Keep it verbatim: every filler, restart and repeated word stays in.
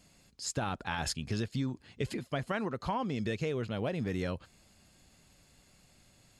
stop asking. Because if you, if, if my friend were to call me and be like, hey, where's my wedding video?